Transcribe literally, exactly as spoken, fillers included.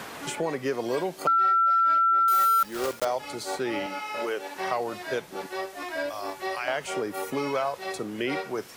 Just want to give a little you're about to see with Howard Pittman. Uh, I actually flew out to meet with